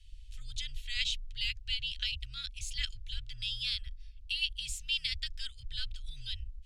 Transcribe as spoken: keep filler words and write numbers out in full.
Frozen fresh blackberry आइटमां इसलै उपलब्ध नेईं हैन, एह् इस म्हीनै तक्कर उपलब्ध होङन।